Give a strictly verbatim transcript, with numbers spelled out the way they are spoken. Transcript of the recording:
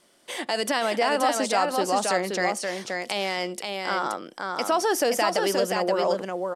At the time, my dad lost his job, so we lost our insurance. And, and um, um, it's also so sad that we live in a world